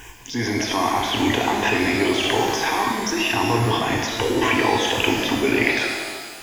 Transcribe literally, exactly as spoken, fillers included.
Sie sind zwar absolute Anfänger ihres Sports, haben sich aber bereits Profi-Ausstattung zugelegt.